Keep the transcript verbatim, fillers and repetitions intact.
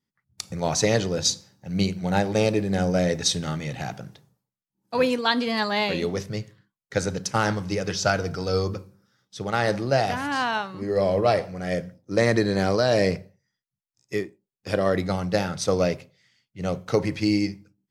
in Los Angeles and meet. When I landed in L A, the tsunami had happened. Oh, when you landed in L A. Are you with me? Because of the time of the other side of the globe. So when I had left, Damn. we were all right. When I had landed in L A, it had already gone down. So like, you know, Kobe P,